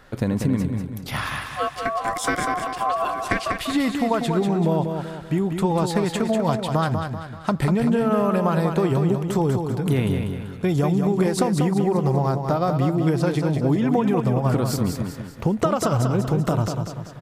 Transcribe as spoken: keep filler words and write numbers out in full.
되는 셈입니다. 피지에이 투어가 지금은 뭐 미국 투어가 세계 최고인 것 같지만 한 백 년 전에만 해도 영국 투어였거든. 예, 예, 예. 영국에서 미국으로 넘어갔다가 미국에서 지금 오일몰리로 넘어가는 그렇습니다. 돈 따라서 가는 거예요. 돈 따라서.